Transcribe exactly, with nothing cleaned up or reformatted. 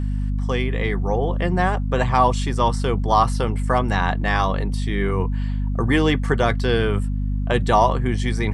played a role in that, but how she's also blossomed from that now into a really productive adult who's using